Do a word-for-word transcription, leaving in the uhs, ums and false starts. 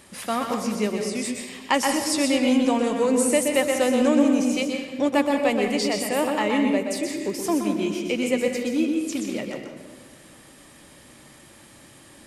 Fin aux idées reçues. À Sours-sur-les-Mines, dans le Rhône, seize personnes non initiées ont accompagné des chasseurs à une battue au sanglier. Elisabeth Philly, Sylviane.